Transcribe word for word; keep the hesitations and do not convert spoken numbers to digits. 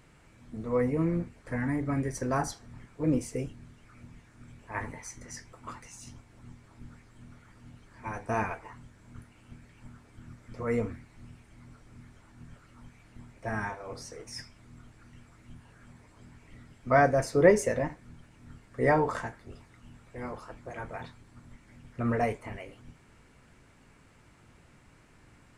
Вдвоем Turnai bandits the last one you see. Ah, that's this quality. Ah, that. Вдвоем. Да, vocês. بعد سوري سره په یو خط وي په یو خط برابر لمړی تڼۍ